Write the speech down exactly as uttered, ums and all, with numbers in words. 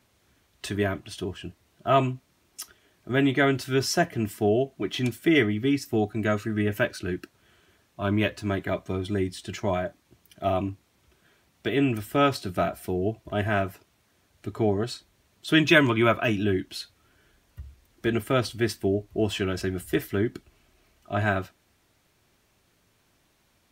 to the amp distortion. Um, and then you go into the second four, which in theory these four can go through the effects loop. I'm yet to make up those leads to try it. Um, but in the first of that four, I have the chorus. So in general you have eight loops. But in the first of this four, or should I say the fifth loop, I have